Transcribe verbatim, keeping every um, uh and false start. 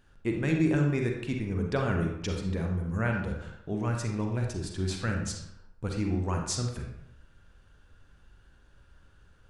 It may be only the keeping of a diary, jotting down memoranda, or writing long letters to his friends, but he will write something.